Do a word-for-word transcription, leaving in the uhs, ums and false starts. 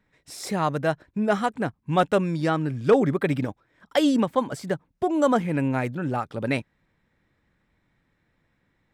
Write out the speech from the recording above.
ꯁꯥꯕꯗ ꯅꯍꯥꯛꯅ ꯃꯇꯝ ꯌꯥꯝꯅ ꯂꯧꯔꯤꯕ ꯀꯔꯤꯒꯤꯅꯣ? ꯑꯩ ꯃꯐꯝ ꯑꯁꯤꯗ ꯄꯨꯡ ꯑꯃ ꯍꯦꯟꯅ ꯉꯥꯏꯗꯨꯅ ꯂꯥꯛꯂꯕꯅꯦ!